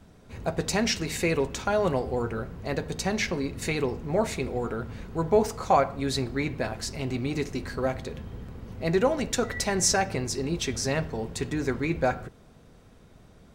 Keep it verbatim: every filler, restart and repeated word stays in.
A potentially fatal Tylenol order and a potentially fatal morphine order were both caught using readbacks and immediately corrected. And it only took ten seconds in each example to do the readback